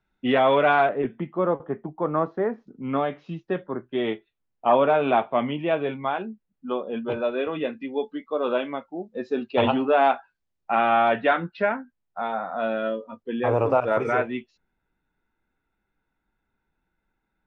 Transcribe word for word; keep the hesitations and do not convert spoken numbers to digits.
Y ahora el pícoro que tú conoces no existe porque ahora la familia del mal, lo, el verdadero y antiguo pícoro Daimaku, es el que Ajá. ayuda a Yamcha a, a, a pelear a contra Radix.